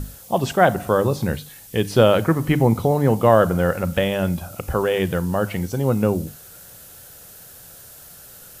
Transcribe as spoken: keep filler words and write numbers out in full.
I'll describe it for our listeners. It's uh, a group of people in colonial garb, and they're in a band, a parade, they're marching. Does anyone know